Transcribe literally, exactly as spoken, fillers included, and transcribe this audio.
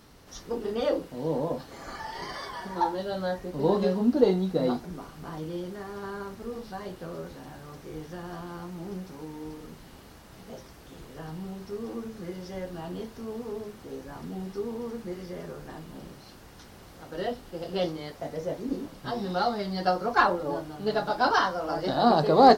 Comprendeu? Oh. Ma me non ha capito. Oh, che comprendi che hai? Ma Mairena provaitosa, rotesa muntur. Tera muntur, verger nanetu, tera muntur, verger nanes. A veure, què ha guanyat? T'ha de ser finit. Ai, no m'ha guanyat altre caulo. No, no, no. Que t'ha acabat, la. Ah, acabat.